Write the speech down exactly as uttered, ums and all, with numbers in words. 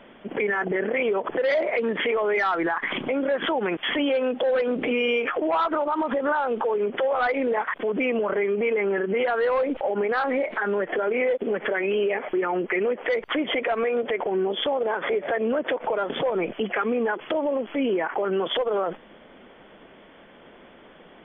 Pinar del Río, tres en Ciego de Ávila. En resumen, ciento veinticuatro damas de blanco en toda la isla pudimos rendir en el día de hoy homenaje a nuestra líder, nuestra guía, y aunque no esté físicamente con nosotras, sí está en nuestros corazones y camina todos los días con nosotros.